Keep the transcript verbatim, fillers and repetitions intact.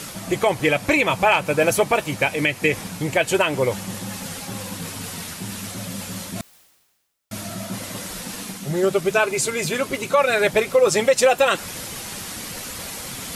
che compie la prima parata della sua partita e mette in calcio d'angolo. Un minuto più tardi sugli sviluppi di corner è pericolosa invece l'Atalanta.